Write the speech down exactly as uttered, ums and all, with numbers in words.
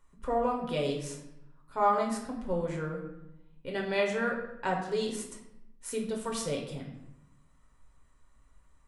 prolonged gaze, Collins' composure, in a measure at least, seemed to forsake him.